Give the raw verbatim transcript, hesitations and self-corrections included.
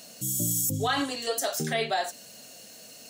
one million subscribers.